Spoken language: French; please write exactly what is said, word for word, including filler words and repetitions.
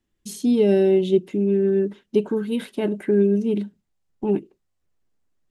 Ici, euh, j'ai pu découvrir quelques villes. Oui.